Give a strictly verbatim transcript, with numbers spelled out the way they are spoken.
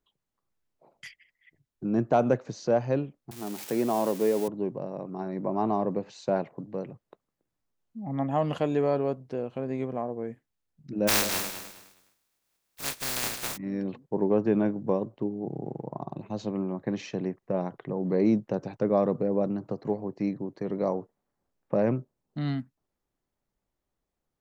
ان انت عندك في الساحل احنا محتاجين عربية برضو، يبقى معنا يبقى معانا عربية في الساحل، خد بالك. احنا نحاول نخلي بقى الواد خالد يجيب العربية. لا، يعني الخروجات هناك برضو على حسب المكان، الشاليه بتاعك لو بعيد هتحتاج عربية بقى ان انت تروح وتيجي وترجع و- فاهم. امم